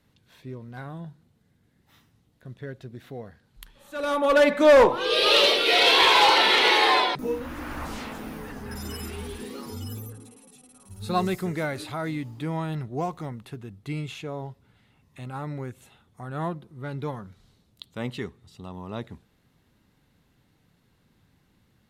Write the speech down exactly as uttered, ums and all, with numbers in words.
feel now compared to before? Assalamu alaikum! Assalamu alaikum, guys. How are you doing? Welcome to the Deen Show, and I'm with Arnoud Van Doorn. Thank you. Assalamu alaikum.